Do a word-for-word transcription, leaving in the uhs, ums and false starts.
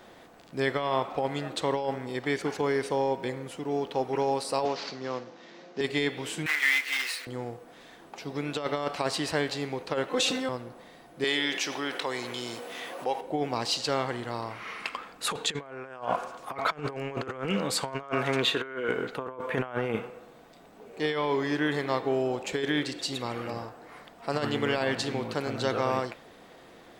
내가 범인처럼 에베소서에서 맹수로 더불어 싸웠으면 내게 무슨 유익이 있으뇨? 죽은 자가 다시 살지 못할 것이면 내일 죽을 터이니 먹고 마시자 하리라. 속지 말라. 악한 동무들은 선한 행실을 더럽히나니 깨어 의를 행하고 죄를 짓지 말라. 하나님을 알지 못하는 자가